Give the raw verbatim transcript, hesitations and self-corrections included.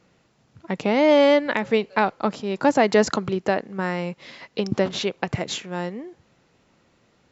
I can I fin uh okay cause I just completed my internship attachment